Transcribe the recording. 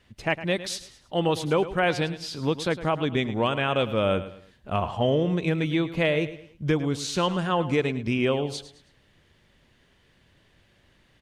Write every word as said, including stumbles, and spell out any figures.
Technics, almost no presence. It looks like probably being run out of a, a home in the U K that was somehow getting deals.